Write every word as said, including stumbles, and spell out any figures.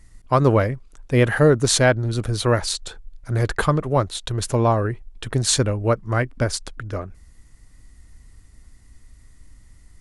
On the way, they had heard the sad news of his arrest, and had come at once to Mister Lowry to consider what might best be done.